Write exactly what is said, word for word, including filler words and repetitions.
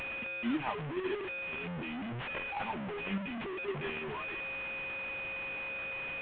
See how weird it can be? I don't believe people today, like,